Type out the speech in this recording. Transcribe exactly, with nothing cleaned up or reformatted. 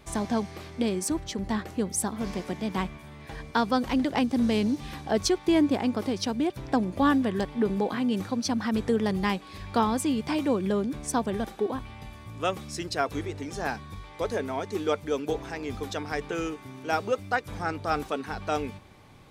giao thông để giúp chúng ta hiểu rõ hơn về vấn đề này. À, vâng, anh Đức Anh thân mến, à, trước tiên thì anh có thể cho biết tổng quan về luật đường bộ hai nghìn không trăm hai mươi tư lần này có gì thay đổi lớn so với luật cũ ạ? Vâng, xin chào quý vị thính giả. Có thể nói thì luật đường bộ hai nghìn không trăm hai mươi tư là bước tách hoàn toàn phần hạ tầng.